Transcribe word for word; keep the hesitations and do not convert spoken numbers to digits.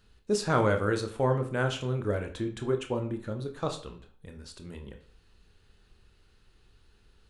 This, however, is a form of national ingratitude to which one becomes accustomed in this dominion.